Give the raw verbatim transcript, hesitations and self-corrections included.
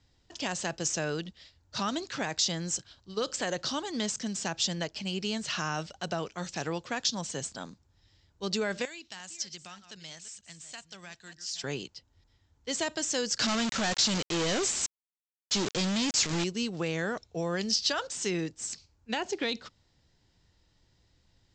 Podcast episode, Common Corrections, looks at a common misconception that Canadians have about our federal correctional system. We'll do our very best to debunk the myths and set the record straight. This episode's common correction is, do inmates really wear orange jumpsuits? That's a great question.